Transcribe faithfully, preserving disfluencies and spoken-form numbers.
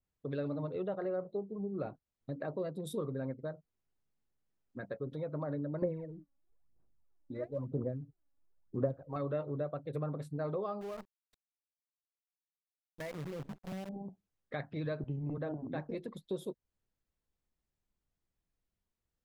Aku bilang sama teman, eh udah kalian turun dulu lah. Nanti aku nanti usul, aku bilang gitu kan. Nah tapi untungnya teman ada yang nemenin. Lihatnya mungkin kan. Udah mah udah udah pakai cuman pakai sendal doang gua. Naik dulu. Kaki udah udah kaki itu ketusuk.